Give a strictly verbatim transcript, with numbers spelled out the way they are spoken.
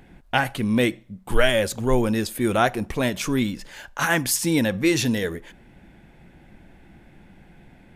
I can make grass grow in this field. I can plant trees. I'm seeing a visionary.